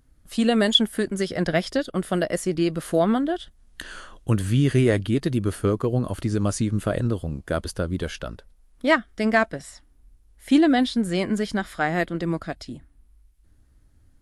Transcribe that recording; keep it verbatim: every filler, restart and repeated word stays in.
Viele Menschen fühlten sich entrechtet und von der S E D bevormundet. Und wie reagierte die Bevölkerung auf diese massiven Veränderungen? Gab es da Widerstand? Ja, den gab es. Viele Menschen sehnten sich nach Freiheit und Demokratie.